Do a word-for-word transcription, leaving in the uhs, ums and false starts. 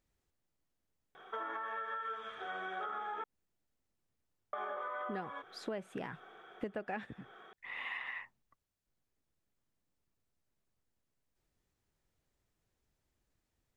No, Suecia. Te toca.